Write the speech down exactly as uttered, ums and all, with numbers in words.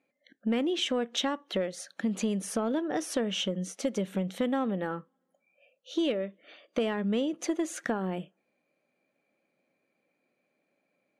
Many short chapters contain solemn assertions to different phenomena. Here they are made to the sky.